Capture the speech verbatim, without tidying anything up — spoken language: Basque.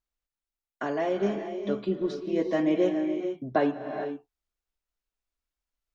Hala ere, toki guztietan ere bai.